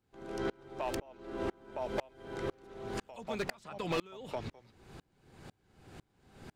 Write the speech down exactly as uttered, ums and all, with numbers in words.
Bam, bam, bam, bam. Open de kassa, domme lul. Bam, bam.